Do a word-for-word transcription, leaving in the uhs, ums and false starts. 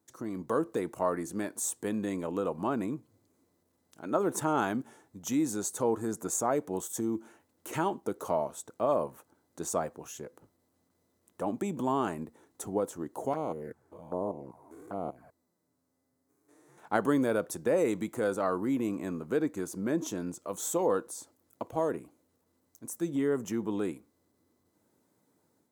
cream birthday parties meant spending a little money. Another time, Jesus told his disciples to count the cost of discipleship. Don't be blind to what's required. Oh, God. I bring that up today because our reading in Leviticus mentions, of sorts, a party. It's the year of Jubilee.